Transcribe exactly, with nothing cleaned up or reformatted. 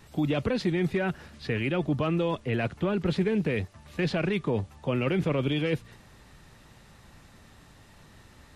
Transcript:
cuya presidencia seguirá ocupando el actual presidente, César Rico, con Lorenzo Rodríguez